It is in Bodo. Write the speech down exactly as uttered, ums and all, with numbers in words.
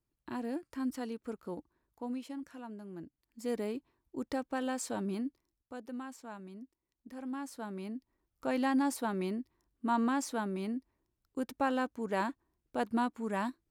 आरो थानसालिफोरखौ कमिसन खालामदोंमोन, जेरै उथापालास्वामिन, पद्मास्वामिन, धर्मास्वामिन, कलयानास्वामिन, मामास्वामिन, उथपालापुरा, पद्मापुरा।